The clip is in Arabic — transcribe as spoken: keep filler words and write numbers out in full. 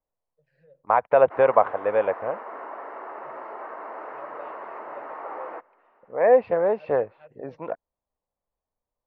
معاك تلات ارباع، خلي بالك ها. يلا يا عم، احسبها لك بالك. ماشي يا باشا.